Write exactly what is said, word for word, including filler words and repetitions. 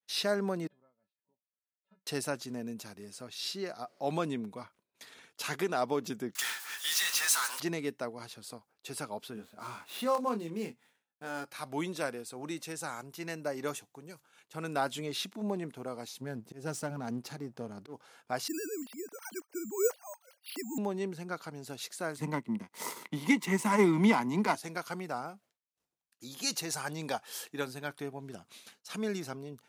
시할머니 제사 지내는 자리에서 시어머님과 작은 아버지들 이제 제사 안 지내겠다고 하셔서 제사가 없어졌어요. 아, 시어머님이 다 모인 자리에서 우리 제사 안 지낸다 이러셨군요. 저는 나중에 시부모님 돌아가시면 제사상은 안 차리더라도 맛있는 음식에 가족들 모여서 시부모님 생각하면서 식사할 생각입니다. 이게 제사의 의미 아닌가 생각합니다. 이게 제사 아닌가 이런 생각도 해봅니다. 삼일이삼 님